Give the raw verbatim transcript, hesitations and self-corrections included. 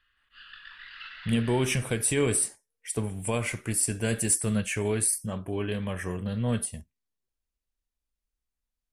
Мне бы очень хотелось, чтобы ваше председательство началось на более мажорной ноте.